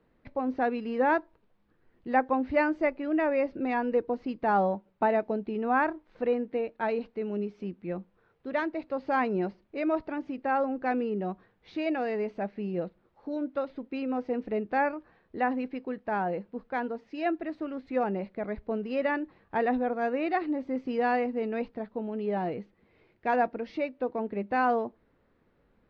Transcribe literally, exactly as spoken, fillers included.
responsabilidad la confianza que una vez me han depositado para continuar frente a este municipio. Durante estos años hemos transitado un camino lleno de desafíos. Juntos supimos enfrentar las dificultades, buscando siempre soluciones que respondieran a las verdaderas necesidades de nuestras comunidades. Cada proyecto concretado